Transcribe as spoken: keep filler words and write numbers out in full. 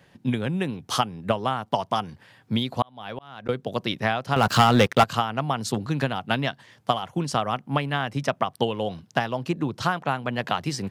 เหนือ หนึ่งพัน ดอลลาร์ต่อตันมีความหมายว่าโดยปกติแล้วถ้าราคาเหล็กราคาน้ำมันสูงขึ้นขนาดนั้นเนี่ยตลาดหุ้นสหรัฐไม่น่าที่จะปรับตัวลงแต่ลองคิดดูท่ามกลางบรรยากาศที่สิน